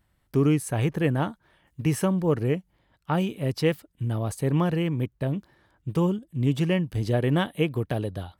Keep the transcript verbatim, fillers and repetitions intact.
ᱛᱩᱨᱩᱭ ᱥᱟᱹᱦᱤᱛ ᱨᱮᱱᱟᱜ ᱰᱤᱥᱮᱢᱵᱚᱨ ᱨᱮ ᱟᱭ ᱮᱭᱤᱪ ᱮᱯᱷ ᱱᱟᱣᱟ ᱥᱮᱨᱢᱟ ᱨᱮ ᱢᱤᱫᱴᱟᱝ ᱫᱚᱞ ᱱᱤᱭᱩᱡᱤᱞᱮᱱᱰ ᱵᱷᱮᱡᱟ ᱨᱮᱱᱟᱜ ᱮ ᱜᱚᱴᱟ ᱞᱮᱫᱟ ᱾